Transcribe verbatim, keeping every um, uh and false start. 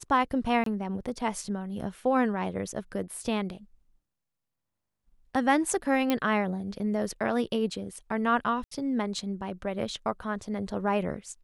by comparing them with the testimony of foreign writers of good standing. Events occurring in Ireland in those early ages are not often mentioned by British or continental writers,